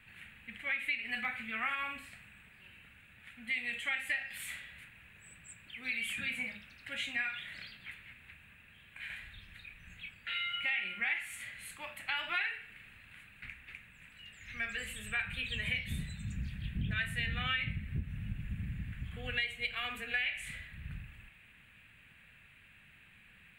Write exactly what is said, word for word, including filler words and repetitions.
You probably feel it in the back of your arms. I'm doing your triceps, really squeezing and pushing up. Okay, rest, squat to elbow. Remember, this is about keeping the hips nicely in line, coordinating the arms and legs.